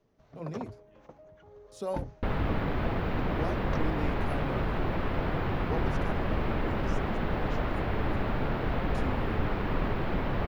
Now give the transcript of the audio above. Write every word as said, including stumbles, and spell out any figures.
Oh, neat. So, what really kind of, what was kind of the biggest inspiration to